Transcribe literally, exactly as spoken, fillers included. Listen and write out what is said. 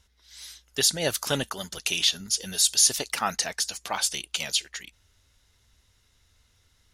This may have clinical implications in the specific context of prostate cancer treatment.